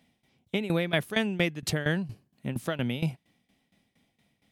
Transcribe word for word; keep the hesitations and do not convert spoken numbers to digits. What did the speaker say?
Anyway, my friend made the turn in front of me,